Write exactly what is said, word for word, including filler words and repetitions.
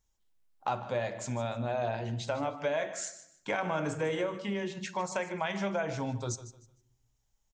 Apex, mano, é, a gente tá no Apex, que, ah, mano, isso daí é o que a gente consegue mais jogar junto, assim.